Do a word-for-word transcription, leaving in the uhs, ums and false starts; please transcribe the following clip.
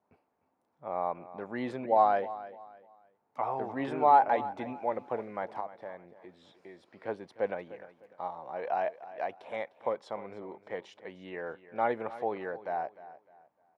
Um, the reason why, oh, the reason dude, why I didn't want to put him in my top ten is is because it's been a year. Um, I, I I can't put someone who pitched a year, not even a full year at that,